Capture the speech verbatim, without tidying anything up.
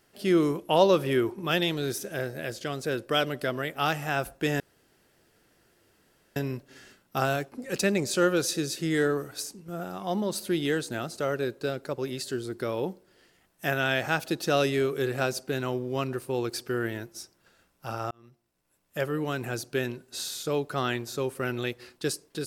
Thank you, all of you. My name is, as John says, Brad Montgomery. I have been uh, attending services here uh, almost three years now. Started a couple of Easters ago. And I have to tell you, it has been a wonderful experience. Um, everyone has been so kind, so friendly. Just, just